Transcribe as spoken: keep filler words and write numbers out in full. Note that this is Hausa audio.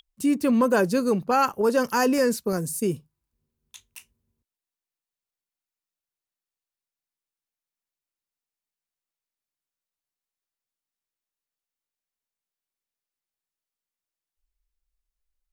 Titin Magajin Rumfa wajen Alliance Francaise.